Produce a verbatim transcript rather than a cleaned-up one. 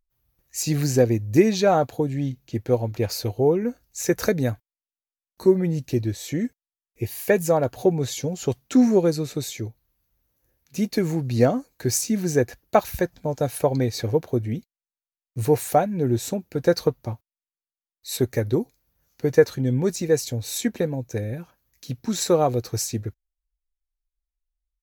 Si vous avez déjà un produit qui peut remplir ce rôle, c'est très bien. Communiquez dessus et faites-en la promotion sur tous vos réseaux sociaux. Dites-vous bien que si vous êtes parfaitement informé sur vos produits, vos fans ne le sont peut-être pas. Ce cadeau peut être une motivation supplémentaire qui poussera votre cible.